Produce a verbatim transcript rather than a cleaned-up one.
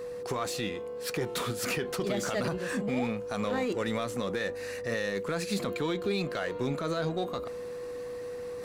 詳しい助っ人助っ人というかな、ね、うん、あの、はい、おりますので、えー、倉敷市の教育委員会文化財保護課が